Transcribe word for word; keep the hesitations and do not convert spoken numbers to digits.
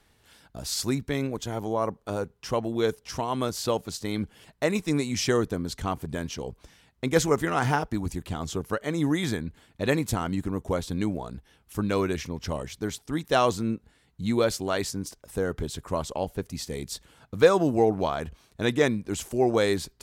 uh, sleeping, which I have a lot of uh, trouble with, trauma, self-esteem. Anything that you share with them is confidential. And guess what? If you're not happy with your counselor for any reason, at any time, you can request a new one for no additional charge. There's three thousand U S licensed therapists across all fifty states, available worldwide. And again, there's four ways